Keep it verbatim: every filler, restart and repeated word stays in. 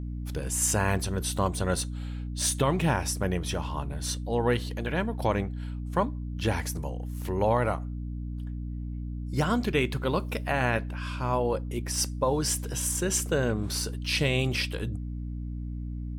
of the SANS and Storm Center's Stormcast. My name is Johannes Ulrich and today I'm recording from Jacksonville, Florida. Jan today took a look at how exposed systems changed